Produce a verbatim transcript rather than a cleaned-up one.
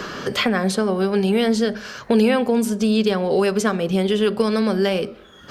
太难受了，我我宁愿是我宁愿工资低一点，我我也不想每天就是过那么累。